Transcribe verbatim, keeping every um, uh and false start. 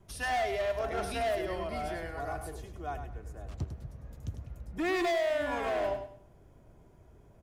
sei, eh, voglio sei ora. quarantacinque anni per sé. Dile!